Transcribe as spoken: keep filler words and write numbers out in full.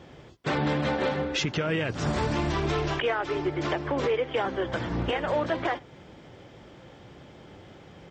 Şikayət. Qiyabi idi bizdə, pul verib yazırdıq. Yəni orada təs